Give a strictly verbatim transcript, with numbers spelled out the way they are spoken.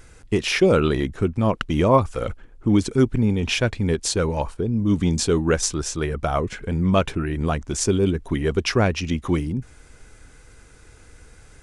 It surely could not be Arthur, who was opening and shutting it so often, moving so restlessly about, and muttering like the soliloquy of a tragedy queen.